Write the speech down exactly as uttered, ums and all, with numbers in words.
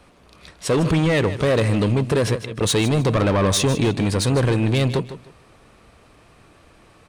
Según Piñero Pérez, en dos mil trece, el procedimiento para la evaluación y optimización del rendimiento